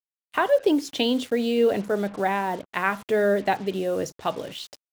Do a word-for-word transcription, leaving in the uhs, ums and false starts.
How do things change for you and for McRad after that video is published?